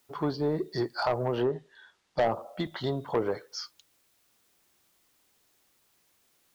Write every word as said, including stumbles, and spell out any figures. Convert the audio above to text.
Composé et arrangé par Pipeline Project.